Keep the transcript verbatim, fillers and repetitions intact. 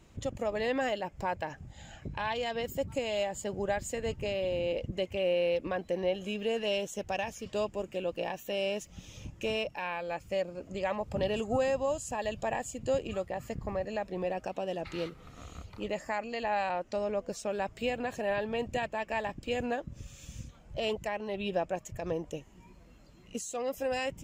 muchos problemas en las patas. Hay a veces que asegurarse de que, de que mantener libre de ese parásito, porque lo que hace es que al hacer, digamos, poner el huevo, sale el parásito y lo que hace es comer en la primera capa de la piel. Y dejarle la, todo lo que son las piernas, generalmente ataca a las piernas en carne viva prácticamente. Y son enfermedades